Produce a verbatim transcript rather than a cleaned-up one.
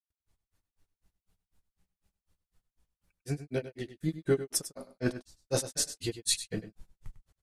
Die sind in der Regel viel kürzer als das restliche Zählen.